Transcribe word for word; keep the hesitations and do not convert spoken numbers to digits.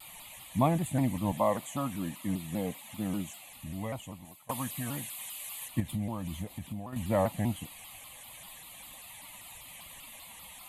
My understanding with robotic surgery is that there's less of a recovery period. It's more, it's more exacting.